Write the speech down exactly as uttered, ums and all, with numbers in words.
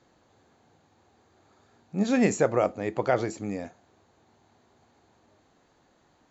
не женись обратно и покажись мне